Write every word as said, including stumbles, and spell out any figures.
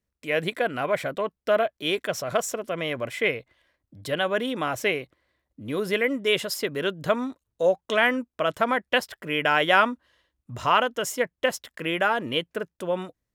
नवत्यधिकनवशतोत्तरएकसहस्रतमे वर्षे जनवरीमासे न्यूजीलेण्ड्देशस्य विरुद्धम् ओक्लेण्ड् प्रथमटेस्ट्क्रीडायां भारतस्य टेस्ट्क्रीडानेतृत्वं